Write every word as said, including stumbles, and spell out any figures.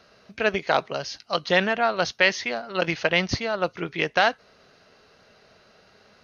Predicables: el gènere, l'espècie, la diferència, la propietat.